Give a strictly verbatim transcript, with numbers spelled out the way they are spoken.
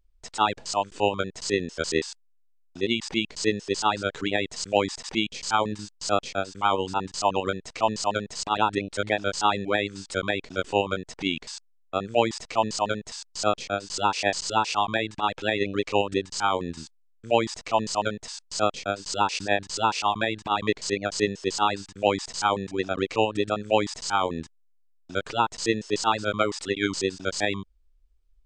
Types of formant synthesis. The eSpeak synthesizer creates voiced speech sounds, such as vowels and sonorant consonants, by adding together sine waves to make the formant peaks. Unvoiced consonants, such as slash s slash are made by playing recorded sounds. Voiced consonants, such as slash z slash are made by mixing a synthesized voiced sound with a recorded unvoiced sound. The Clat synthesizer mostly uses the same